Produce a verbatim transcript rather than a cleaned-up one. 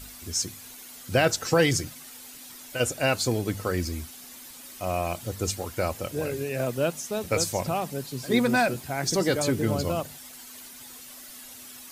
You see, that's crazy. That's absolutely crazy uh, that this worked out that yeah, way. Yeah, that's that, that's, that's tough. It's just even that, you still get two goons on.